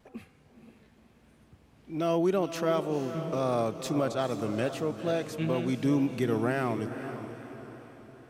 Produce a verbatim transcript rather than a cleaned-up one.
No, we don't travel uh, too much out of the Metroplex, mm-hmm. but we do get around.